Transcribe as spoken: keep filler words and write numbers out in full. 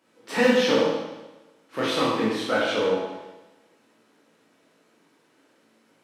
potential for something special